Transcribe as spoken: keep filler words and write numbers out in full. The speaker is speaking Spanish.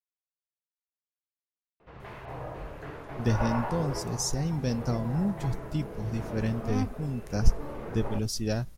Desde entonces se han inventado muchos tipos diferentes de juntas de velocidad